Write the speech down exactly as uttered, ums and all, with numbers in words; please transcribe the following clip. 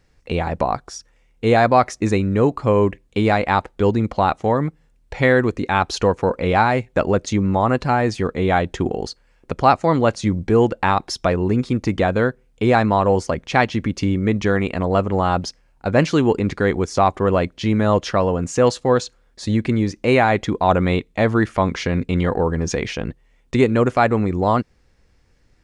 AIBox. AIBox is a no-code A I app building platform paired with the App Store for A I that lets you monetize your A I tools. The platform lets you build apps by linking together A I models like ChatGPT, Midjourney, and Eleven Labs. Eventually will integrate with software like Gmail, Trello, and Salesforce, so you can use A I to automate every function in your organization. To get notified when we launch,